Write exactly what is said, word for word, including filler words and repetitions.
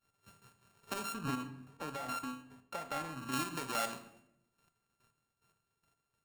ਇਸ ਦੀ ਉਦਾਸੀ ਘਟਣ ਦੀ ਬਜਾਏ